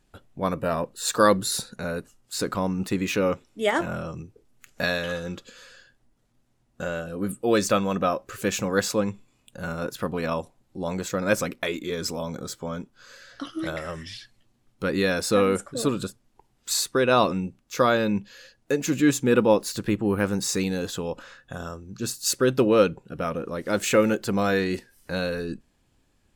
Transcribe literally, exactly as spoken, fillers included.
one about Scrubs, a sitcom T V show. Yeah. Um, and uh, we've always done one about professional wrestling. Uh, that's probably our longest run. That's like eight years long at this point. Oh my um, gosh. But yeah, so cool. Sort of just spread out and try and introduce Medabots to people who haven't seen it, or um, just spread the word about it. Like, I've shown it to my uh,